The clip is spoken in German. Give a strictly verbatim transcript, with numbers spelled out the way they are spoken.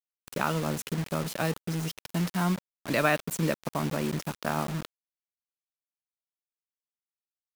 Jahre war das Kind, glaube ich, alt, wo sie sich getrennt haben. Und er war ja trotzdem der Papa und war jeden Tag da. Und